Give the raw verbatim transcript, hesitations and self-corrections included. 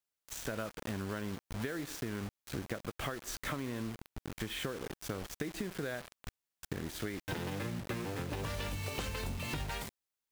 set up and running very soon. So we've got the parts coming in just shortly. So stay tuned for that. It's going to be sweet.